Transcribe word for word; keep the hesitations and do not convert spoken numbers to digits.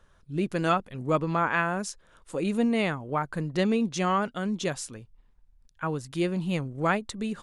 leaping up and rubbing my eyes, for even now, while condemning John unjustly, I was giving him right to be